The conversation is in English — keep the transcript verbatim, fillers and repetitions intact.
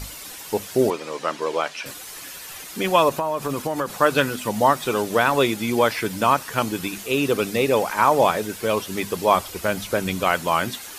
before the November election. Meanwhile, the fallout from the former president's remarks at a rally, the U S should not come to the aid of a NATO ally that fails to meet the bloc's defense spending guidelines.